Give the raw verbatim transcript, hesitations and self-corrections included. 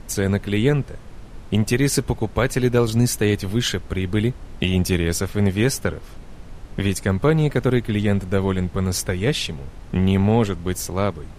цена клиента. Интересы покупателей должны стоять выше прибыли и интересов инвесторов. Ведь компания, которой клиент доволен по-настоящему, не может быть слабой.